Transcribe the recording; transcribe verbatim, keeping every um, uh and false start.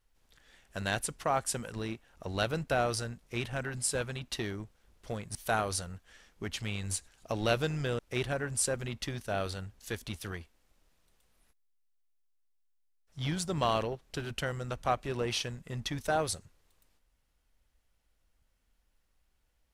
and that's approximately eleven thousand eight hundred seventy-two point thousand, which means eleven million eight hundred seventy-two thousand fifty-three. Use the model to determine the population in two thousand.